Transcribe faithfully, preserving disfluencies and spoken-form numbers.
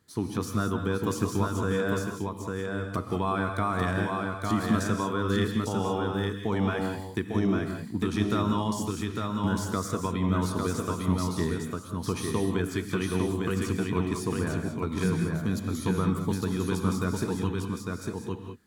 V současné době ta situace je, situace je taková, jaká je. Dřív jsme se bavili jsme se bavili o pojmech typu udržitelnost, udržitelnost. Dneska se bavíme o soběstačnosti, což jsou věci, které jsou v principu proti sobě. Takže svým způsobem v poslední době jsme se jaksi otočili.